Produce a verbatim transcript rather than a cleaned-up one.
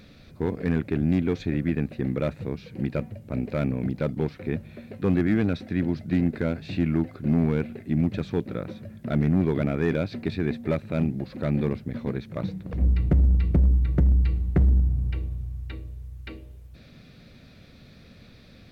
en el que el Nilo se divide en cien brazos, mitad pantano, mitad bosque, donde viven las tribus Dinka, Shilluk, Nuer y muchas otras, a menudo ganaderas que se desplazan buscando los mejores pastos.